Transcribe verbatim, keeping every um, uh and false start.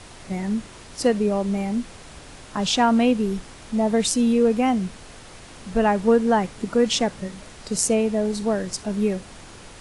"Then," said the old man, "I shall maybe never see you again, but I would like the Good Shepherd to say those words of you."